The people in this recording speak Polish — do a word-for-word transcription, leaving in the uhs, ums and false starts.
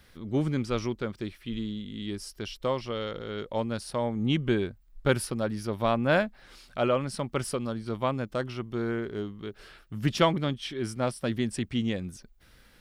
Głównym zarzutem w tej chwili jest też to, że one są niby personalizowane, ale one są personalizowane tak, żeby wyciągnąć z nas najwięcej pieniędzy.